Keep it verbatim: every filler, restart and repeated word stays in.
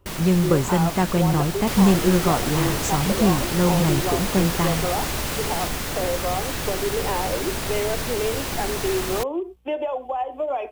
Nhưng bởi dân ta quen nói tắt nên ưa gọi là xóm thì lâu ngày cũng quen tai.